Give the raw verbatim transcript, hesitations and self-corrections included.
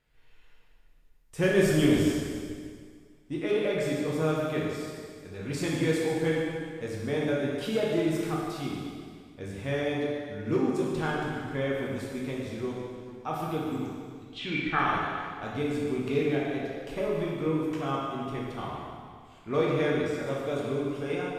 Tennis news. The early exit of South Africans at the recent U S Open has meant that the Kia Davis Cup team has had loads of time to prepare for this weekend's Europe Africa Group two tie against Bulgaria at Kelvin Grove Club in Cape Town. Lloyd Harris, South Africa's role player,